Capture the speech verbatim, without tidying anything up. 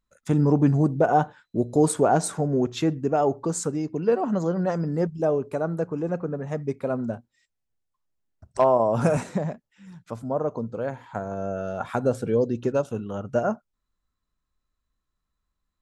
فيلم روبن هود بقى، وقوس واسهم وتشد بقى، والقصه دي كلنا واحنا صغيرين نعمل نبله والكلام ده، كلنا كنا بنحب الكلام ده. اه. ففي مره كنت رايح آه، حدث رياضي كده في الغردقه.